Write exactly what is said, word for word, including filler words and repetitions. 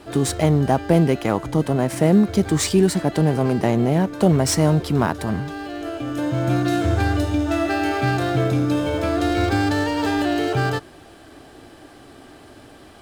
τους ενενήντα πέντε και οκτώ των εφ εμ και τους χίλια εκατόν εβδομήντα εννέα των μεσαίων κυμάτων.